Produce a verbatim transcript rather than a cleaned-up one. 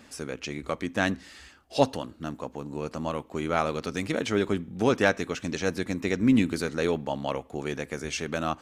szövetségi kapitány. Haton nem kapott gólt a marokkói válogatott. Én kíváncsi vagyok, hogy volt játékosként és edzőként téged mi nyűgözött le jobban Marokkó védekezésében, a